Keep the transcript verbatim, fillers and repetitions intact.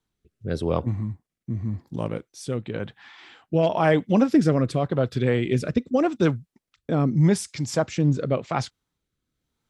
as well. Mm-hmm. Mm-hmm. Love it. So good. Well, I, one of the things I want to talk about today is I think one of the um, misconceptions about fast